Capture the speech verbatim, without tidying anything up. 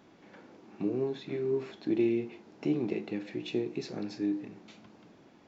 most youths today think that their future is uncertain